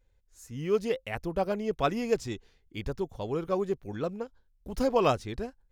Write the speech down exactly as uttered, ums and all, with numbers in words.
CEO যে এত টাকা নিয়ে পালিয়ে গেছে এটা তো খবরের কাগজে পড়লাম না! কোথায় বলা আছে এটা?